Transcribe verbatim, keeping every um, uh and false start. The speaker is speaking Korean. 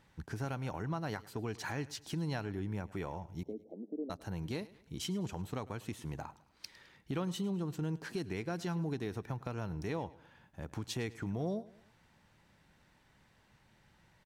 그 사람이 얼마나 약속을 잘 지키느냐를 의미하고요. 이걸 점수로 나타낸 게 이 신용 점수라고 할 수 있습니다. 이런 신용 점수는 크게 네 가지 항목에 대해서 평가를 하는데요. 부채 규모,